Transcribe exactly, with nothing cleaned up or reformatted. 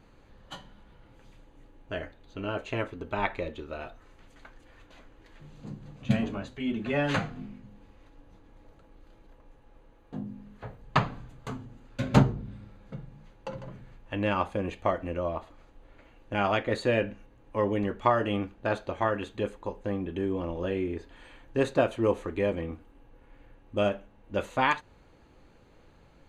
There. So now I've chamfered the back edge of that. Change my speed again. And now I'll finish parting it off. Now, like I said, or when you're parting, that's the hardest difficult thing to do on a lathe. This stuff's real forgiving, but the fast